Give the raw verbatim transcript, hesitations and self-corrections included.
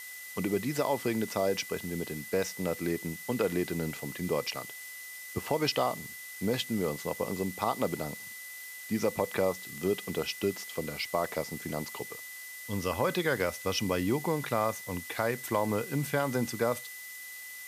Und über diese aufregende Zeit sprechen wir mit den besten Athleten und Athletinnen vom Team Deutschland. Bevor wir starten, möchten wir uns noch bei unserem Partner bedanken. Dieser Podcast wird unterstützt von der Sparkassen-Finanzgruppe. Unser heutiger Gast war schon bei Joko und Klaas und Kai Pflaume im Fernsehen zu Gast.